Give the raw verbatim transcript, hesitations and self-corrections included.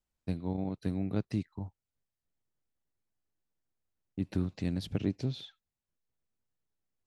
Tengo, tengo un gatico. ¿Y tú tienes perritos?